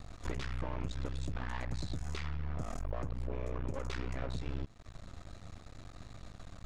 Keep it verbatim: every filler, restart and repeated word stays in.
from the specs uh, about the phone, what we have seen.